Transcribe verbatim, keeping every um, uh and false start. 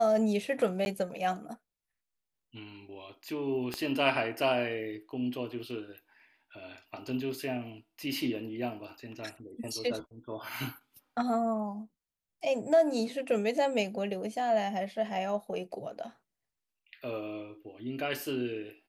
呃，你是准备怎么样呢？嗯，我就现在还在工作，就是呃，反正就像机器人一样吧，现在每天都其实，在工作。哦，哎，那你是准备在美国留下来，还是还要回国的？呃，我应该是